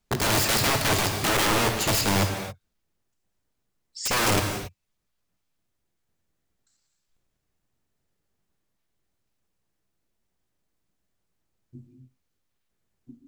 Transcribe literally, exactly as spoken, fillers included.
Entonces eso pues explora muchísimo. Sí.